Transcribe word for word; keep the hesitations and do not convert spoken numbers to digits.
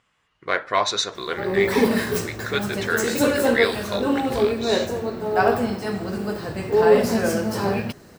By process of elimination, we could determine who the real culprit was. 나 같은 이제 모든 거 다 되고 다 해서 자기